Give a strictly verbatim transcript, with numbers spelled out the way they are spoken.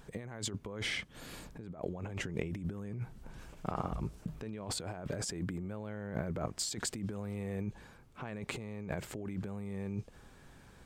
Anheuser-Busch is about one hundred eighty billion dollars. Um, then you also have S A B Miller at about sixty billion dollars, Heineken at forty billion dollars,